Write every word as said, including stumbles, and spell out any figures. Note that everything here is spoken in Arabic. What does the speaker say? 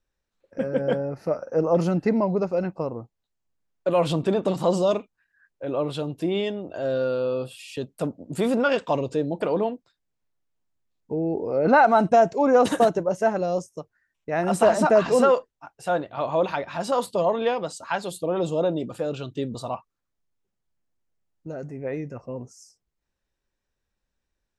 آه فالارجنتين موجوده في انهي قاره؟ الارجنتين؟ انت بتهزر. الارجنتين آه شت... طب في في دماغي قارتين ممكن اقولهم. و... لا، ما انت هتقول يا اسطى تبقى سهله يا اسطى. يعني انت اصل حاسس انت حاسس هتقول. ثاني ه- هقول حاجه، حاسس استراليا، بس حاسس استراليا صغيره ان يبقى فيها ارجنتين بصراحه. لا، دي بعيده خالص.